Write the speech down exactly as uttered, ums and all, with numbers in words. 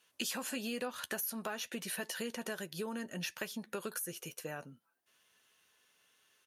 Ich hoffe jedoch, dass zum Beispiel die Vertreter der Regionen entsprechend berücksichtigt werden.